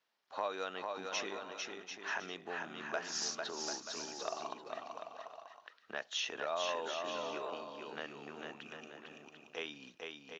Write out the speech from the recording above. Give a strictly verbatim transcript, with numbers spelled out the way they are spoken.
پایان کوچه همه بومی بست و زیبا، نه چراغی و نه نوری، ای